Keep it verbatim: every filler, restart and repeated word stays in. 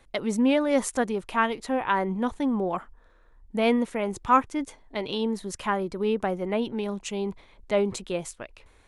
It was merely a study of character and nothing more. Then the friends parted, and Ames was carried away by the night mail train down to Guestwick.